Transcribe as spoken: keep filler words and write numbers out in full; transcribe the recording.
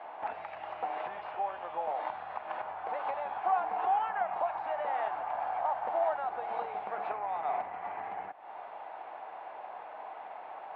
He's scoring a goal. Taken in front, Marner puts it in. A four nothing lead for Toronto.